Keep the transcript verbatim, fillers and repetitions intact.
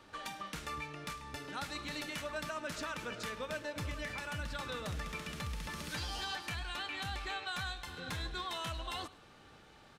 نادی گلی که گوبنده همه چار برچه گوبنده بکن یک حیرانه چاله ببن